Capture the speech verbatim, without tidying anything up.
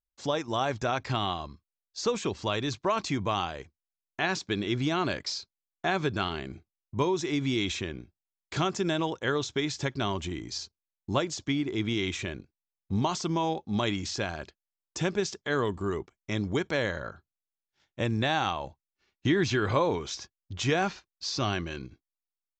flight live dot com. Social Flight is brought to you by Aspen Avionics, Avidyne, Bose Aviation, Continental Aerospace Technologies, Lightspeed Aviation, Massimo MightySat, Tempest Aero Group, and Whip Air. And now, here's your host, Jeff Simon.